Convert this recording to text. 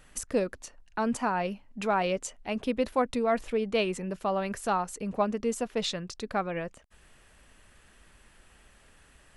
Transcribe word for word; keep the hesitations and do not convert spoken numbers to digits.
It's cooked, untie, dry it, and keep it for two or three days in the following sauce in quantity sufficient to cover it.